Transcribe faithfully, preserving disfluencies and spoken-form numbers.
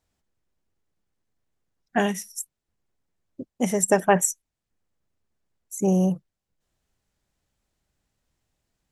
Ah, es- esa está fácil. Sí.